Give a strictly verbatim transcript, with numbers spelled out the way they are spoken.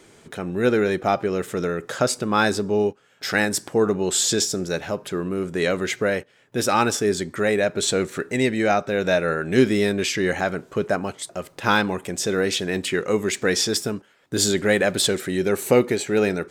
become really, really popular for their customizable, transportable systems that help to remove the overspray. This honestly is a great episode for any of you out there that are new to the industry or haven't put that much of time or consideration into your overspray system. This is a great episode for you. Their focus really and their